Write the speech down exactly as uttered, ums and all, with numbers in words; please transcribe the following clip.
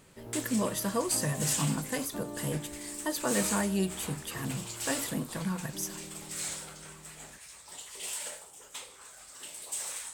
You can watch the whole service on my Facebook page as well as our YouTube channel, both linked on our website.